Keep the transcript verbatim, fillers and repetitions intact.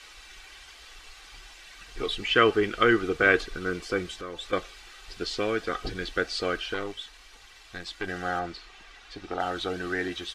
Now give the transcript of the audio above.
Got some shelving over the bed and then same style stuff to the sides, acting as bedside shelves, and spinning around. Typical Arizona really, just